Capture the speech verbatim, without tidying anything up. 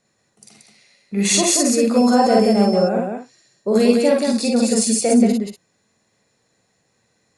Le chancelier Konrad Adenauer aurait été impliqué dans ce système de